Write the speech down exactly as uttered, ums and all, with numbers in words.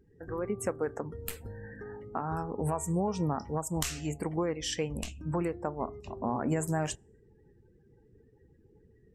Говорить об этом. Возможно, возможно, есть другое решение. Более того, я знаю, что